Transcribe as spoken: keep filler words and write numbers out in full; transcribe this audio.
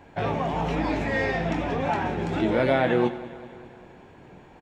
ဒီဘက်ကတို့